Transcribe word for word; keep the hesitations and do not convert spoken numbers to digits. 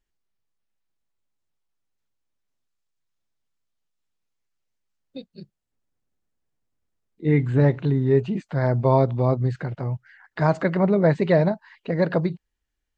Exactly exactly, ये चीज तो है, बहुत बहुत मिस करता हूँ। खास करके मतलब वैसे क्या है ना कि अगर कभी